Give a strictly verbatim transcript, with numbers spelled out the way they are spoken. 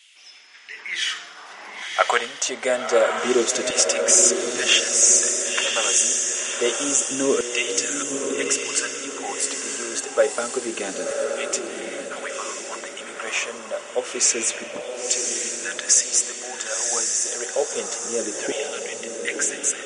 According to Uganda Bureau of Statistics, there is no data on exports and imports to be used by Bank of Uganda. However, on the immigration officer's report that sees the border was reopened, nearly three hundred exits